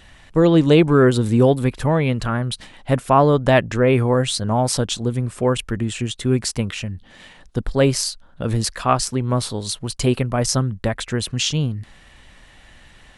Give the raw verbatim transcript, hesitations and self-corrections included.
Burly laborers of the old Victorian times had followed that dray horse and all such living force producers to extinction. The place of his costly muscles was taken by some dexterous machine.